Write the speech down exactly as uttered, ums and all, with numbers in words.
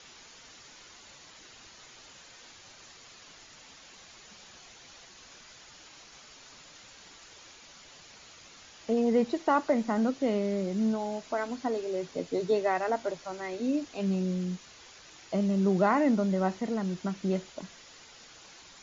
Eh, de hecho, estaba pensando que no fuéramos a la iglesia, que llegara la persona ahí en el, en el lugar en donde va a ser la misma fiesta.